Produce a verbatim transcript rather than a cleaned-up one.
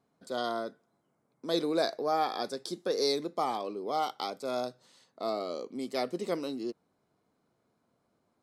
จะไม่รู้แหละว่าอาจจะคิดไปเองหรือเปล่าหรือว่าอาจจะเอ่อมีการพฤติกรรมอื่น